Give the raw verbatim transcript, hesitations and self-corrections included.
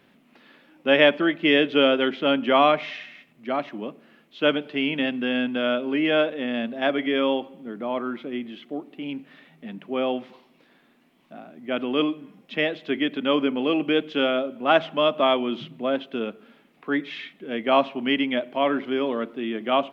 They have three kids. Uh, their son Josh, Joshua, seventeen, and then uh, Leah and Abigail, their daughters, ages fourteen and twelve. Uh, got a little chance to get to know them a little bit. Uh, last month I was blessed to preach a gospel meeting at Pottersville, or at the uh, gospel